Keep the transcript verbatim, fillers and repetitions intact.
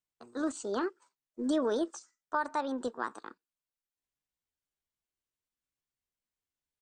Lucía, díhuit, porta vint-i-quatre.